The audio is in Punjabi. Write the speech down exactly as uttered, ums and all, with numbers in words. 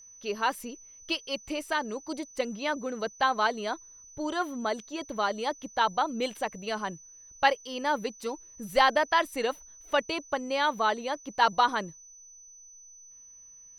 ਕਿਹਾ ਸੀ ਕੀ ਇੱਥੇ ਸਾਨੂੰ ਕੁੱਝ ਚੰਗੀਆਂ ਗੁਣਵੱਤਾ ਵਾਲੀਆਂ ਪੂਰਵ ਮਲਕੀਅਤ ਵਾਲੀਆਂ ਕਿਤਾਬਾਂ ਮਿਲ ਸਕਦੀਆਂ ਹਨ, ਪਰ ਇਹਨਾਂ ਵਿੱਚੋਂ ਜ਼ਿਆਦਾਤਰ ਸਿਰਫ਼ ਫਟੇ ਪੰਨਿਆਂ ਵਾਲੀਆਂ ਕਿਤਾਬਾਂ ਹਨ।